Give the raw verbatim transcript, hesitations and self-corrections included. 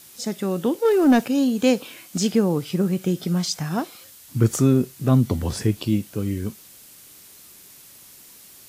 社長、どのような経緯で事業を広げていきました？仏壇と墓石という